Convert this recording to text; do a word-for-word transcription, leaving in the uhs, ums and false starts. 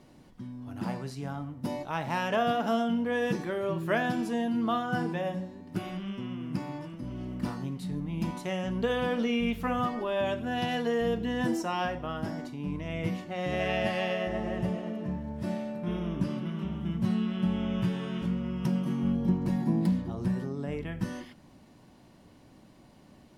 When I was young, I had a hundred girlfriends in my bed, coming to me tenderly from where they lived inside my teenage head. A little later,